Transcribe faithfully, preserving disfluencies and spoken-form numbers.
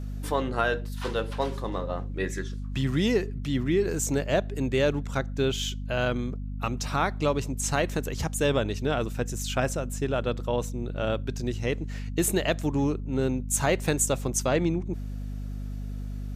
von halt von der Frontkamera mäßig. BeReal, BeReal ist eine App, in der du praktisch ähm, am Tag, glaube ich, ein Zeitfenster, ich habe selber nicht, ne? Also falls jetzt Scheiße-Erzähler da draußen, äh, bitte nicht haten, ist eine App, wo du ein Zeitfenster von zwei Minuten